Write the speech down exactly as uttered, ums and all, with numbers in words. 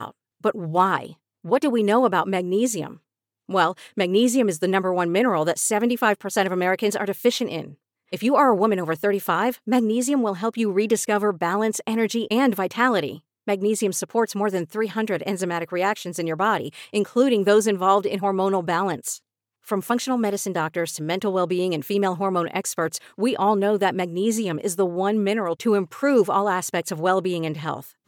But why? What do we know about magnesium? Well, magnesium is the number one mineral that seventy-five percent of Americans are deficient in. If you are a woman over thirty-five, magnesium will help you rediscover balance, energy, and vitality. Magnesium supports more than three hundred enzymatic reactions in your body, including those involved in hormonal balance. From functional medicine doctors to mental well-being and female hormone experts, we all know that magnesium is the one mineral to improve all aspects of well-being and health.